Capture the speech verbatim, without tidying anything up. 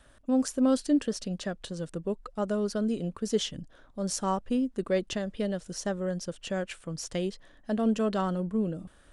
Amongst the most interesting chapters of the book are those on the Inquisition, on Sarpi, the great champion of the severance of church from state, and on Giordano Bruno.